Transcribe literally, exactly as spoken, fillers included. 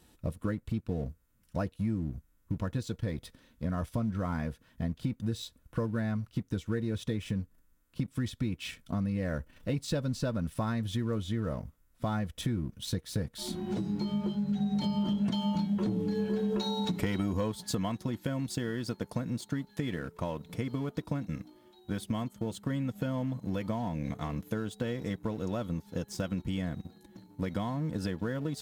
of great people like you who participate in our fund drive and keep this program, keep this radio station, keep free speech on the air. eight seven seven, five hundred, five two six six. K B O O hosts a monthly film series at the Clinton Street Theater called K B O O at the Clinton. This month we'll screen the film Le Gong on Thursday, April eleventh at seven p.m. Le Gong is a rarely